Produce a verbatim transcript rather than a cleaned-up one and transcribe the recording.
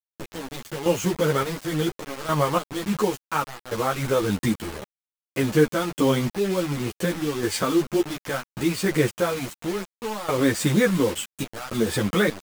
indicó su permanencia en el programa más médicos a la reválida del título. Entre tanto, en Cuba el Ministerio de Salud Pública dice que está dispuesto a recibirlos y darles empleo.